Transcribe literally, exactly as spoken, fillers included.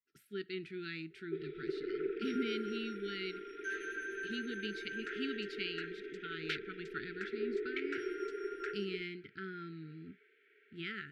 slip into a true depression, and then he would he would be cha- he would be changed by it, probably forever changed by it, and um yeah,